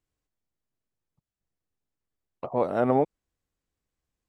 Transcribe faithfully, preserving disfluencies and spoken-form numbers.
هو انا ممكن